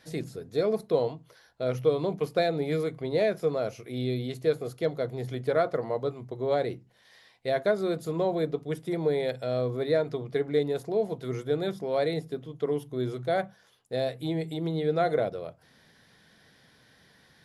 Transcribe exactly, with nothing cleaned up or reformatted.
Дело в том, что ну, постоянно язык меняется наш, и, естественно, с кем, как не с литератором, об этом поговорить. И оказывается, новые допустимые э, варианты употребления слов утверждены в словаре Института русского языка э, имени Виноградова.